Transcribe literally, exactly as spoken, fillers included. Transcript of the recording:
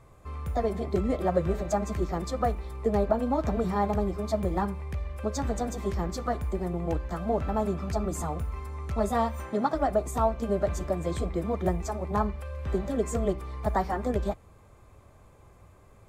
Tại bệnh viện tuyến huyện là bảy mươi phần trăm chi phí khám chữa bệnh từ ngày ba mươi mốt tháng mười hai năm hai nghìn không trăm mười lăm, một trăm phần trăm chi phí khám chữa bệnh từ ngày mùng một tháng một năm hai nghìn không trăm mười sáu. Ngoài ra, nếu mắc các loại bệnh sau thì người bệnh chỉ cần giấy chuyển tuyến một lần trong một năm, tính theo lịch dương lịch và tái khám theo lịch hẹn.